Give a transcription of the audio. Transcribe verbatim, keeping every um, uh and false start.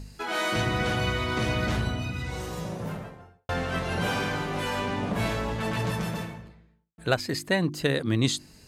L'assistente ministro